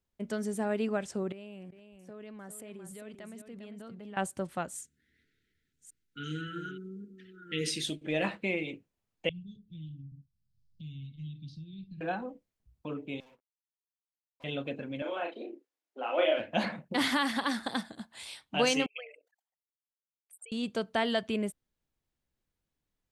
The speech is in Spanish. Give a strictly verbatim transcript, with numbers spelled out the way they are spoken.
Entonces averiguar sobre, sobre más series. Yo ahorita me estoy viendo The Last of Us. Mm, eh, si supieras que tengo eh, eh, el episodio descargado, porque en lo que terminamos aquí, la voy a ver. Bueno, Así que sí, total, la tienes